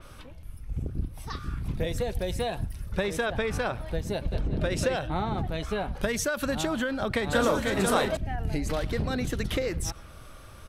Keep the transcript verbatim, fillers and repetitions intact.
Paisa, paisa. Paisa, paisa. Paisa. Paisa. Ah, paisa. Paisa for the children. Okay, chalo, inside. He's like, give money to the kids.